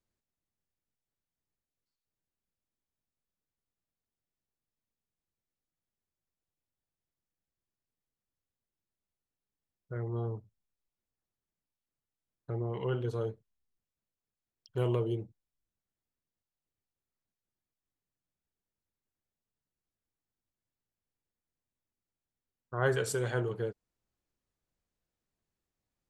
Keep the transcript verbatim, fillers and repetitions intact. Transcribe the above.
تمام. تمام، قول لي طيب. يلا بينا. عايز أسئلة حلوة كده.